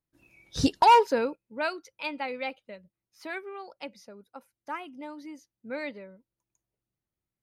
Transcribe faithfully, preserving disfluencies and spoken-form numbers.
He also wrote and directed several episodes of "Diagnosis Murder".